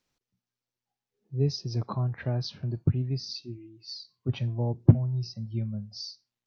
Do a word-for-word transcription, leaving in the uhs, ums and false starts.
This is a contrast from the previous series, which involved ponies and humans.